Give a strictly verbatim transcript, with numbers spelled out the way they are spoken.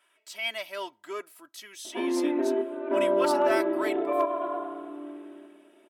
Tannehill good for two seasons when he wasn't that great before.